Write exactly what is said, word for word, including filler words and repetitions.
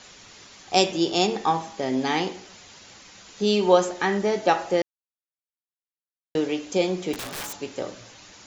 At the end of the night, he was under doctor's to return to the hospital.